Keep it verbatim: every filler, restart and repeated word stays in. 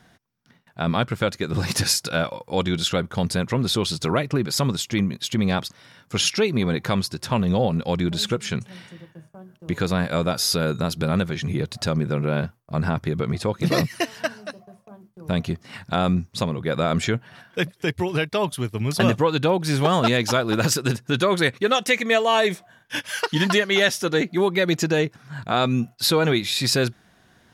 Um, I prefer to get the latest uh, audio-described content from the sources directly, but some of the stream, streaming apps frustrate me when it comes to turning on audio description. Because I oh that's uh, that's Bananavision here to tell me they're uh, unhappy about me talking about them. Thank you. Um, someone will get that, I'm sure. They they brought their dogs with them as well. And they brought the dogs as well. Yeah, exactly. That's the, the dogs are, you're not taking me alive. You didn't get me yesterday. You won't get me today. Um, so anyway, she says,